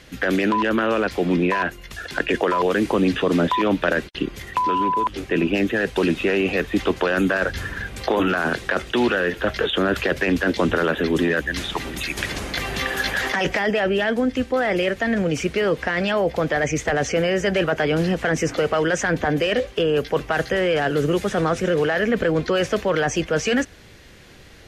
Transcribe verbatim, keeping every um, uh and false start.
Y también un llamado a la comunidad a que colaboren con información para que los grupos de inteligencia de policía y ejército puedan dar con la captura de estas personas que atentan contra la seguridad de nuestro municipio. Alcalde, ¿había algún tipo de alerta en el municipio de Ocaña o contra las instalaciones del batallón Francisco de Paula Santander eh, por parte de los grupos armados irregulares? Le pregunto esto por las situaciones